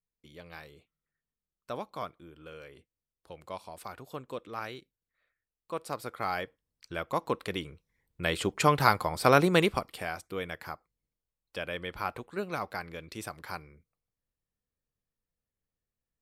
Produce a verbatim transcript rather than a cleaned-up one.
ยังไงแต่ว่าก่อนอื่นเลยผมก็ขอฝากทุกคนกดไลค์กด Subscribe แล้วก็กดกระดิ่งในทุกช่องทางของ Salary Money Podcast ด้วยนะครับจะได้ไม่พลาดทุกเรื่องราวการเงินที่สำคัญ